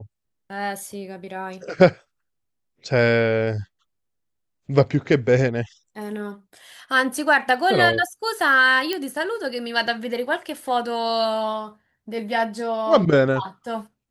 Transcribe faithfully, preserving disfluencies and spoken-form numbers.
Eh sì, capirai. Cioè, va più che bene. Eh no. Anzi, guarda, con la Però, scusa io ti saluto che mi vado a vedere qualche foto del viaggio va che ho bene. fatto.